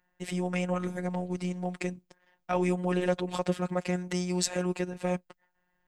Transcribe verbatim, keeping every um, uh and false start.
في يومين ولا حاجة موجودين ممكن، أو يوم وليلة تقوم خاطف لك مكان دي يوز حلو كده، فاهم؟